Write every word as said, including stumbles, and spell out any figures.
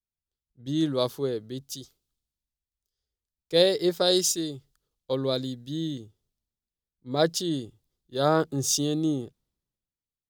biluafue beti ke efaise olualibi machi ya nsieni